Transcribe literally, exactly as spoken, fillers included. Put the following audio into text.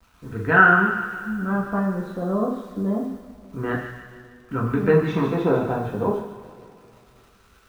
וגם... מ-אלפיים ושלוש ל... לא, בין תשעים ותשע ל-אלפיים ושלוש.